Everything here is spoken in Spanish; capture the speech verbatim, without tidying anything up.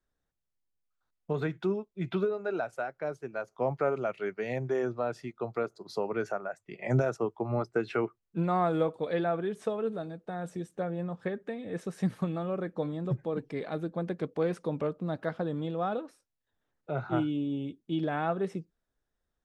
O sea, ¿y tú, y tú de dónde las sacas? ¿Se las compras, las revendes, vas y compras tus sobres a las tiendas o cómo está el show? No, loco, el abrir sobres, la neta, sí está bien ojete. Eso sí, no, no lo recomiendo porque haz de cuenta que puedes comprarte una caja de mil varos Ajá. y, y la abres y